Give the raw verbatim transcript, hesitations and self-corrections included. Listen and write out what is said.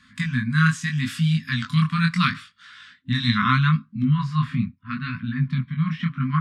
كل الناس يلي في الكوربوريت لايف، يلي العالم موظفين. هذا الانتربرينور شيب